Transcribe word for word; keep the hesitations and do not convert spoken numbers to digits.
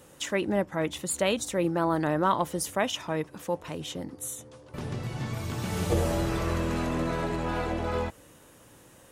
treatment approach for stage three melanoma offers fresh hope for patients.